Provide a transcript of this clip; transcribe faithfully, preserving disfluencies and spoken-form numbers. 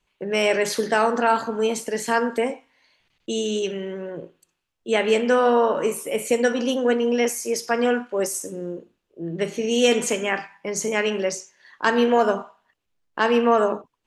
Me resultaba un trabajo muy estresante y, mm, y habiendo, y siendo bilingüe en inglés y español, pues mm, decidí enseñar, enseñar inglés a mi modo, a mi modo.